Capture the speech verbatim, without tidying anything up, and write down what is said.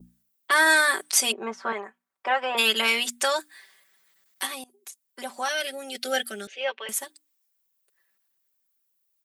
Ah, sí, me suena. Creo que lo he visto. Ay, ¿lo jugaba algún youtuber conocido, puede ser?